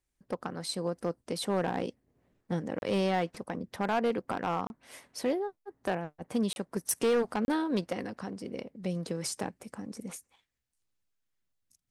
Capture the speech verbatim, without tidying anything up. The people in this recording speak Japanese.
とかの仕事って将来、なんだろう、エーアイ とかに取られるから、それだったら手に職つけようかな、みたいな感じで勉強したって感じですね。